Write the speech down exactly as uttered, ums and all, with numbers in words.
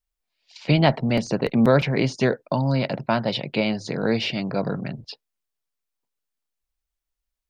Finn admits that the inverter is their only advantage against the Russian government.